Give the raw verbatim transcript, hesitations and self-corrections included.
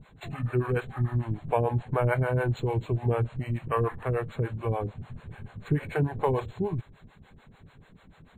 Cigarette, palms my hands, also my feet are peroxide glass. Fiction powerful.